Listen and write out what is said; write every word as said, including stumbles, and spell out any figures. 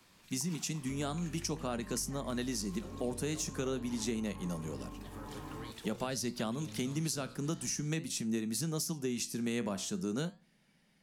Bizim için dünyanın birçok harikasını analiz edip ortaya çıkarabileceğine inanıyorlar. Yapay zekanın kendimiz hakkında düşünme biçimlerimizi nasıl değiştirmeye başladığını